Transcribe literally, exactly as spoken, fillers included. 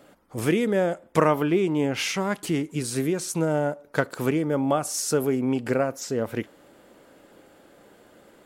Время правления Шаки известно как время массовой миграции африканцев.